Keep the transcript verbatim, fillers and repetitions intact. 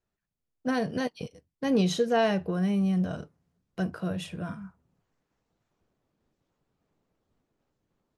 那那你那你是在国内念的本科是吧？